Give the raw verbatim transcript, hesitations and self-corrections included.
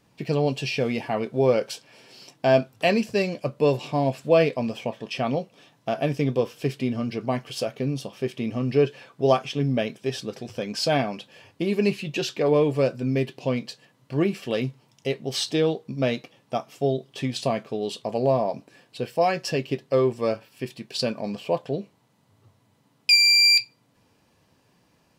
because I want to show you how it works. Um, anything above halfway on the throttle channel, uh, anything above fifteen hundred microseconds or fifteen hundred will actually make this little thing sound. Even if you just go over the midpoint briefly, it will still make that full two cycles of alarm. So if I take it over fifty percent on the throttle,